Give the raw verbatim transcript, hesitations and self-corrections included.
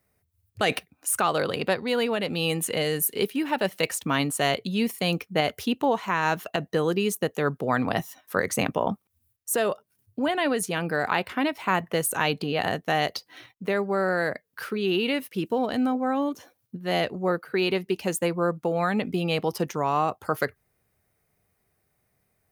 like scholarly, but really what it means is if you have a fixed mindset, you think that people have abilities that they're born with, for example. So when I was younger, I kind of had this idea that there were creative people in the world that were creative because they were born being able to draw perfect